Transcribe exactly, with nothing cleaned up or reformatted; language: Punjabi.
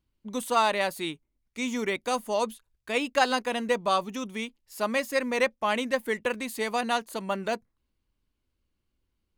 ਗੁੱਸਾ ਆ ਰਿਹਾ ਸੀ ਕਿ ਯੂਰੇਕਾ ਫੋਰਬਸ ਕਈ ਕਾਲਾਂ ਕਰਨ ਦੇ ਬਾਵਜੂਦ ਵੀ ਸਮੇਂ ਸਿਰ ਮੇਰੇ ਪਾਣੀ ਦੇ ਫਿਲਟਰ ਦੀ ਸੇਵਾ ਨਾਲ ਸੰਬੰਧਤ